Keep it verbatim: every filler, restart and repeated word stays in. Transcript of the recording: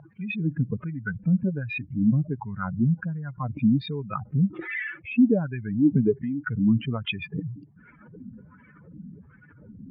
creștere căpătă libertatea de a se plimba pe corabia care i-a aparținuse odată și de a deveni pe deplin cărmăciul acesteia.